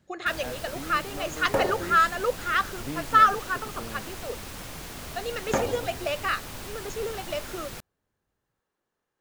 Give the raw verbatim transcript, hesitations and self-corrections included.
คุณทำอย่างนี้กับลูกค้าได้ไงฉันเป็นลูกค้านะลูกค้าคือพระเจ้าลูกค้าต้องสำคัญที่สุดแล้วนี่มันไม่ใช่เรื่องเล็กๆอ่ะนี่มันไม่ใช่เรื่องเล็กๆคือ